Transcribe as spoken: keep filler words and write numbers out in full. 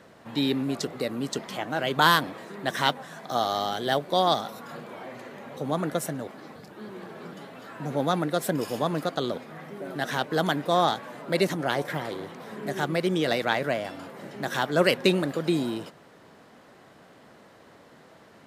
ดีมมีจุดเด่นมีจุดแข็งอะไรบ้างนะครับแล้วก็ผมว่ามันก็สนุกผมว่ามันก็สนุกผมว่ามันก็ตลกนะครับแล้วมันก็ไม่ได้ทำร้ายใครนะครับไม่ได้มีอะไรร้ายแรงนะครับแล้วเรตติ้งมันก็ดี